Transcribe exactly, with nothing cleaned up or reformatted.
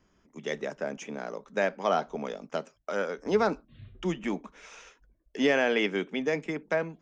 úgy egyáltalán csinálok, de halál komolyan. Tehát uh, nyilván tudjuk, jelenlévők mindenképpen,